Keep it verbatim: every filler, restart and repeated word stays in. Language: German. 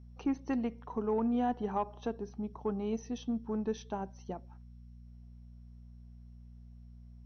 Kiste liegt Kolonia, die Hauptstadt des mikronesischen Bundesstaats Yap.